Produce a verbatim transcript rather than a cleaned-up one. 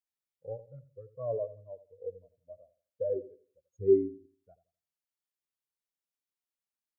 Och därför talar man alltså om att vara täytettä seistä.